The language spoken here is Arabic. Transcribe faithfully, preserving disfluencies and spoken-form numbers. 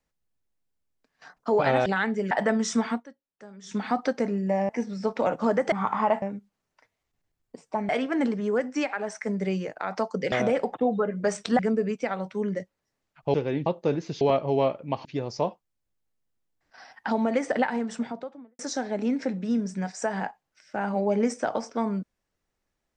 هو انا اللي عندي، لا ده مش محطة، مش محطة الركز بالظبط، هو ده هركز. استنى، تقريبا اللي بيودي على اسكندرية اعتقد الحدائق اكتوبر، بس لا جنب بيتي على طول ده. هو غريب محطة لسه هو هو محط فيها صح؟ هما لسه، لا هي مش محطات، هما لسه شغالين في البيمز نفسها، فهو لسه اصلا